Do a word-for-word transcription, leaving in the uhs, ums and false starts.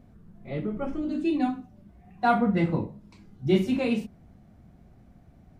এরপর প্রশ্নবোধক চিহ্ন। তারপর দেখো জেসিকা